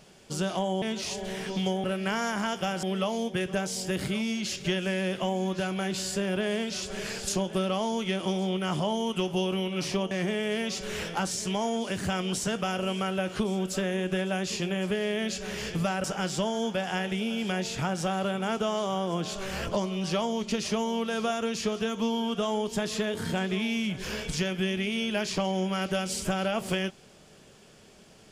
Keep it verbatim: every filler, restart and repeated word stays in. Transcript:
ز عشق مر نه حق از مولا به دست خیش گل آدمش سرشت سغرای او نهاد و برون شدهش اسماء خمسه بر ملکوت دلش نوشت ورز عذاب علیمش حذر نداشت آنجا که شعله ور شده بود آتش خلیل جبریلش آمد از طرف